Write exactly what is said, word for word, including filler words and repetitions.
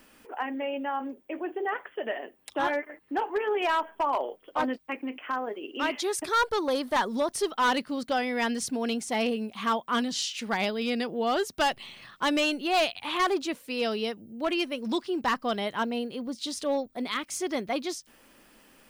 I mean, um, it was an accident, so I, not really our fault I, on a technicality. I just can't believe that. Lots of articles going around this morning saying how un-Australian it was, but I mean, yeah, how did you feel? Yeah, what do you think? Looking back on it, I mean, it was just all an accident. They just